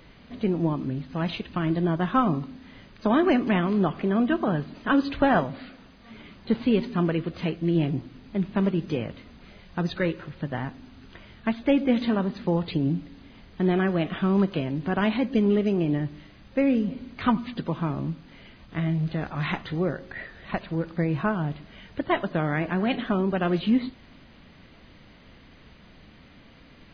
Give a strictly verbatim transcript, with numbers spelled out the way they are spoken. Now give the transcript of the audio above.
They didn't want me, so I should find another home. So I went round knocking on doors. I was twelve, to see if somebody would take me in, and somebody did. I was grateful for that. I stayed there till I was fourteen, and then I went home again. But I had been living in a very comfortable home, and uh, I had to work, had to work very hard. But that was all right. I went home, but I was used